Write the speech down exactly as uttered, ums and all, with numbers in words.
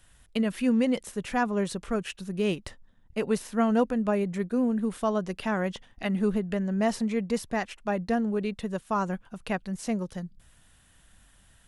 In a few minutes the travelers approached the gate. It was thrown open by a dragoon who followed the carriage, and who had been the messenger dispatched by Dunwoodie to the father of Captain Singleton.